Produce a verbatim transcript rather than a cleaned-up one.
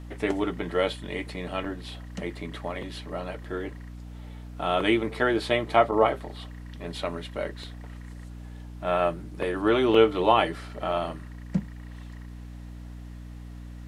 if they would have been dressed in the eighteen hundreds, eighteen twenties, around that period. Uh, they even carry the same type of rifles in some respects. Um, they really lived a life. Um,